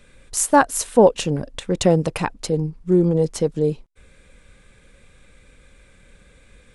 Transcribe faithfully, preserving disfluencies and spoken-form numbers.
"That's fortunate," returned the captain, ruminatively.